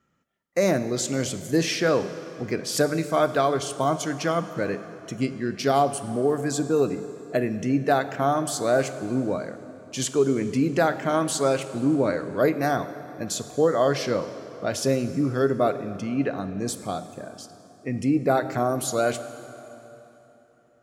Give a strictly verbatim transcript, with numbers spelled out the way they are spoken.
And listeners of this show will get a seventy-five dollars sponsored job credit to get your jobs more visibility at Indeed.com slash Blue Wire. Just go to Indeed.com slash Blue Wire right now and support our show by saying you heard about Indeed on this podcast. Indeed.com slash